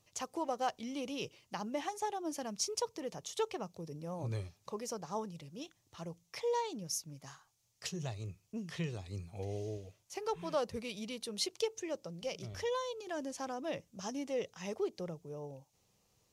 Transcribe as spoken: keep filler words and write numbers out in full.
자코바가 일일이 남매 한 사람 한 사람 친척들을 다 추적해봤거든요. 네. 거기서 나온 이름이 바로 클라인이었습니다. 클라인, 음. 클라인. 오. 생각보다 되게 일이 좀 쉽게 풀렸던 게 이 네. 클라인이라는 사람을 많이들 알고 있더라고요.